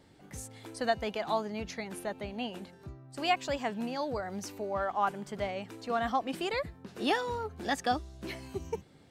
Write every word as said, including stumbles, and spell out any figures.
so that they get all the nutrients that they need. So we actually have mealworms for Autumn today. Do you want to help me feed her? Yo, let's go.